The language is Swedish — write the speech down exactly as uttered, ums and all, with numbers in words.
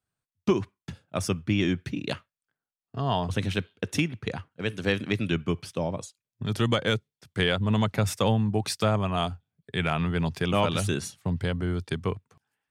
B U P, alltså B U P. Ja. Och sen kanske ett till P. Jag vet inte, jag vet inte hur B U P stavas. Jag tror bara ett P, men om man kastar om bokstäverna i den vid något tillfälle. Ja, precis. Från P B U till B U P.